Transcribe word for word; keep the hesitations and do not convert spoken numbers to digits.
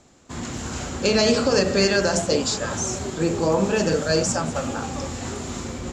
Era hijo de Pero das Seixas, rico hombre del rey San Fernando.